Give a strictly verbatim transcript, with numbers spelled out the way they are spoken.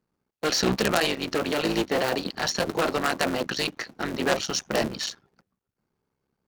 El seu treball editorial i literari ha estat guardonat a Mèxic amb diversos premis.